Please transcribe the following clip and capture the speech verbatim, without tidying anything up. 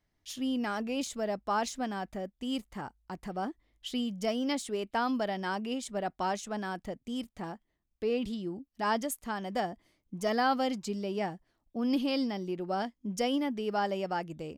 ಶ್ರೀ ನಾಗೇಶ್ವರ ಪಾರ್ಶ್ವನಾಥ ತೀರ್ಥ ಅಥವಾ ಶ್ರೀ ಜೈನ ಶ್ವೇತಾಂಬರ ನಾಗೇಶ್ವರ ಪಾರ್ಶ್ವನಾಥ ತೀರ್ಥ ಪೇಢಿಯು ರಾಜಸ್ಥಾನದ ಜಲಾವರ್ ಜಿಲ್ಲೆಯ ಉನ್ಹೇಲ್‌ನಲ್ಲಿರುವ ಜೈನ ದೇವಾಲಯವಾಗಿದೆ.